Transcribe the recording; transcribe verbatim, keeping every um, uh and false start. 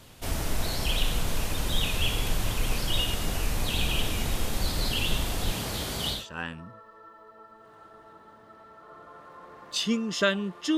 山，青山遮